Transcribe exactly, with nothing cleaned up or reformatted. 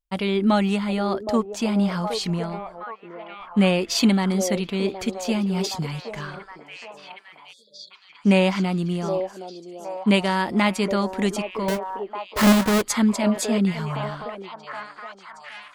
나를 멀리하여 돕지 아니하옵시며 내 신음하는 소리를 듣지 아니하시나이까. 내 하나님이여, 내가 낮에도 부르짖고 밤에도 잠잠치 아니하오나